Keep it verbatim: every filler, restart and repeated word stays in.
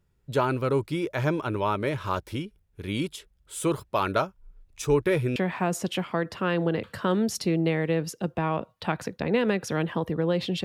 جانوروں کی اہم انواع میں ہاتھی، ریچھ، سرخ پانڈا، چھوٹے ہند has such a hard time when it comes to narratives about toxic dynamics or unhealthy relationships.